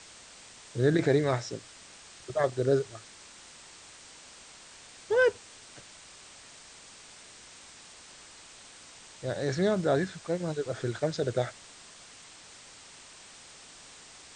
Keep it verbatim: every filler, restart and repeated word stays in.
نيللي كريم احسن. محمود عبد الرازق احسن. What؟ يعني ياسمين عبد العزيز في القائمة هتبقى في الخمسة اللي تحت.